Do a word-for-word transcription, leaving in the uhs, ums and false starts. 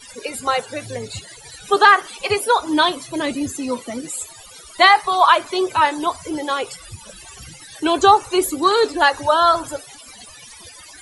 is my privilege. For that, it is not night when I do see your face. Therefore I think I am not in the night, nor doth this wood like worlds of